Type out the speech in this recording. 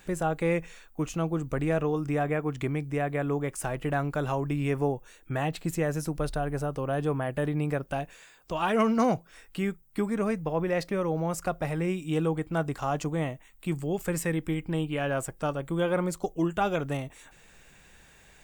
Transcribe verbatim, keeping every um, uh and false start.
वापस आके कुछ ना कुछ बढ़िया रोल दिया गया, कुछ गिमिक दिया गया, लोग एक्साइटेड, अंकल हाउडी ये वो। मैच किसी ऐसे सुपरस्टार के साथ हो रहा है जो मैटर ही नहीं करता है। तो आई डोंट नो कि क्योंकि रोहित, बॉबी लैशली और ओमोस का पहले ही ये लोग इतना दिखा चुके हैं कि वो फिर से रिपीट नहीं किया जा सकता था, क्योंकि अगर हम इसको उल्टा कर दें